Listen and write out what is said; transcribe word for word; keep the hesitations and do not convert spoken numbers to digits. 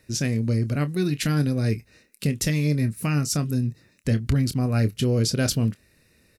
the same way, but I'm really trying to like contain and find something that brings my life joy. So that's what I'm